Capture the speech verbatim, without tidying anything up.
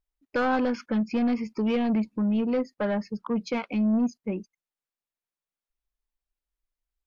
Todas las canciones estuvieron disponibles para su escucha en MySpace.